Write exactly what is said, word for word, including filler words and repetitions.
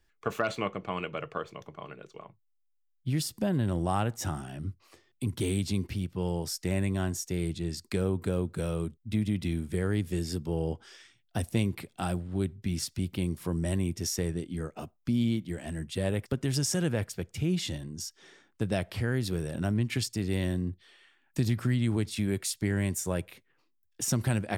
professional component, but a personal component as well. You're spending a lot of time engaging people, standing on stages, go, go, go, do, do, do, very visible. I think I would be speaking for many to say that you're upbeat, you're energetic, but there's a set of expectations that that carries with it. And I'm interested in the degree to which you experience like some kind of